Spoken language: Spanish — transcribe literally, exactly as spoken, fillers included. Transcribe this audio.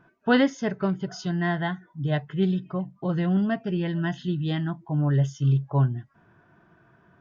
Puede ser confeccionada de acrílico o de un material más liviano como la silicona.